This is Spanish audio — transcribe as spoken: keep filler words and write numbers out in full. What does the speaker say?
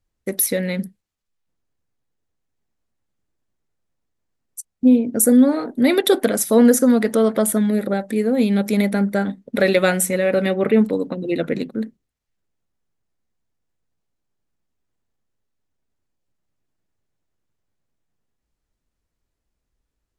Decepcioné. Y, o sea, no, no hay mucho trasfondo, es como que todo pasa muy rápido y no tiene tanta relevancia. La verdad, me aburrí un poco cuando vi la película.